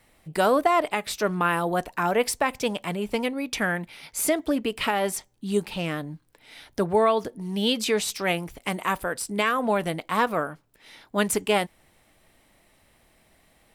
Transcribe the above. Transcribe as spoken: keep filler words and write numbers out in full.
Go that extra mile without expecting anything in return, simply because you can. The world needs your strength and efforts now more than ever. Once again,